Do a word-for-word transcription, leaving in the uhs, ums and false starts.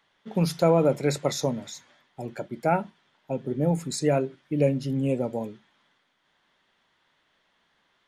Constava de tres persones: el capità, el primer oficial i l'enginyer de vol.